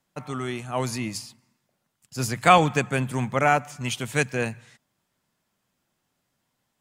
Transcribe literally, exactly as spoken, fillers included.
împăratului au zis să se caute pentru împărat niște fete